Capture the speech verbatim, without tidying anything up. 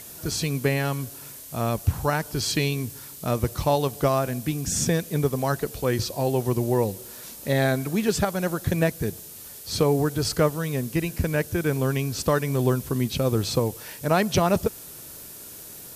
practicing B A M, uh, practicing uh, the call of God, and being sent into the marketplace all over the world. And we just haven't ever connected. So we're discovering and getting connected and learning, starting to learn from each other. So, and I'm Jonathan.